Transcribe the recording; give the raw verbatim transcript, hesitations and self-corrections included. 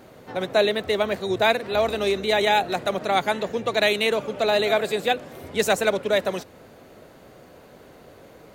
Lamentablemente vamos a ejecutar la orden, hoy en día ya la estamos trabajando junto a Carabineros, junto a la delegada presidencial, y esa es la postura de esta municipalidad.